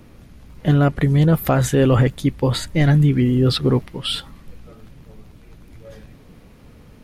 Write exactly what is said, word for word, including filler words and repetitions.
En la primera fase los equipos eran divididos grupos.